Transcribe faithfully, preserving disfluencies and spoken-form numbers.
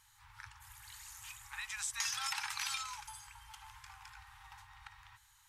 I need you to stand up.